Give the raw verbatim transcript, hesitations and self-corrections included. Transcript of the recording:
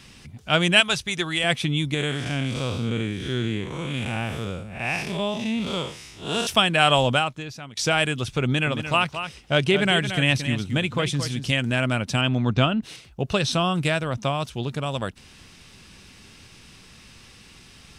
I mean, that must be the reaction you get. Let's find out all about this. I'm excited. Let's put a minute on the clock. Uh, Gabe and I are just going to ask you as many questions as we can in that amount of time. When we're done, we'll play a song, gather our thoughts. We'll look at all of our